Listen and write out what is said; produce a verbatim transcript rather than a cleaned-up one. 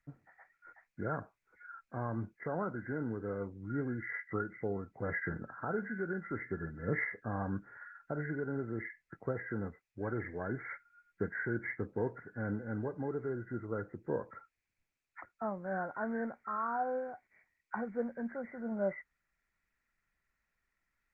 Yeah. Um, so I want to begin with a really straightforward question. How did you get interested in this? Um, how did you get into this the question of what is life that shapes the book, and, and what motivated you to write the book? Oh, man. I mean, I have been interested in this